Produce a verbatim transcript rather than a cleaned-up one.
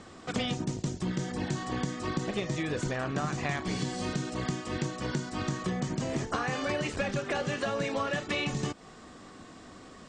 I mean, I can't do this, man. I'm not happy. I'm really special because there's only one of me.